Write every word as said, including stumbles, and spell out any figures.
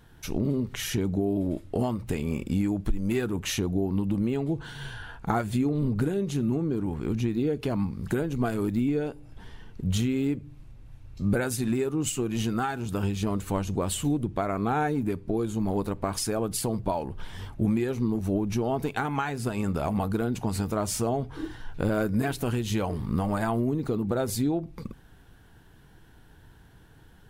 um que chegou ontem e o primeiro que chegou no domingo, havia um grande número, eu diria que a grande maioria de brasileiros originários da região de Foz do Iguaçu, do Paraná e depois uma outra parcela de São Paulo. O mesmo no voo de ontem, há mais ainda, há uma grande concentração uh, nesta região. Não é a única no Brasil.